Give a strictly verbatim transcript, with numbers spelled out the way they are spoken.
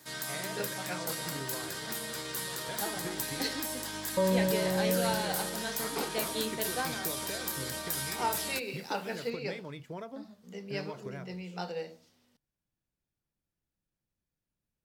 And the power of one. Ya que ahí va a sonar cerquita aquí cercana. Ah, sí, al caserío de mi, de mi madre.